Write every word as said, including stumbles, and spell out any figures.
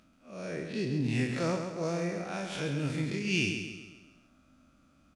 Why, didn't you go? Why, I said nothing to eat.